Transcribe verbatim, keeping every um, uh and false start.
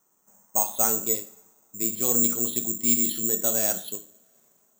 passa anche dei giorni consecutivi sul metaverso,